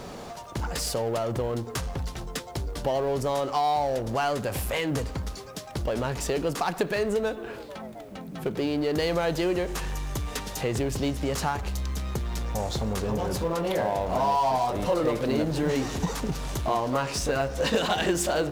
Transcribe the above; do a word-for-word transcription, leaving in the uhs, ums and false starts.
That's so well done. Ball rolls on. Oh, well defended by Max. Here goes back to Benzema. Fabinho, Neymar Junior Jesus leads the attack. Oh, someone's injured. What's going on here? Oh, oh pulling up an injury. Oh, Max, that, that is... That is